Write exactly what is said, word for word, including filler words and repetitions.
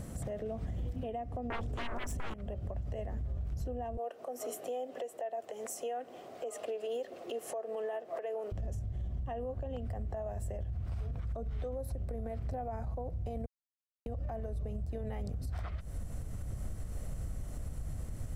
hacerlo era convertirse en reportera. Su labor consistía en prestar atención, escribir y formular preguntas, algo que le encantaba hacer. Obtuvo su primer trabajo en un diario a los veintiún años.